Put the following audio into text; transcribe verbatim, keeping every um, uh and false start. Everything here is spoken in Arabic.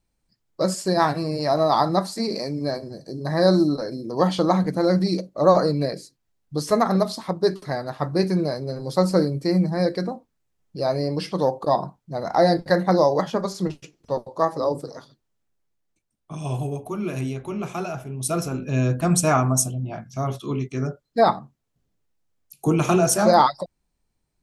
بس يعني انا عن نفسي ان ان إن هي ال- الوحشه اللي حكيتها لك دي راي الناس. بس انا عن نفسي حبيتها، يعني حبيت ان ان المسلسل ينتهي نهايه كده، يعني مش متوقعه، يعني ايا كان حلوه او وحشه بس مش متوقعه في الاول وفي الاخر. اه، هو كل هي كل حلقة في المسلسل آه كام ساعة مثلا؟ يعني تعرف تقولي كده؟ ساعه. كل حلقة ساعة؟ ساعه.